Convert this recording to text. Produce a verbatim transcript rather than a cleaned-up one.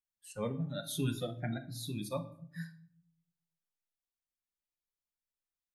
الشاورما السوري صح، بتعمل اكل السوري صح؟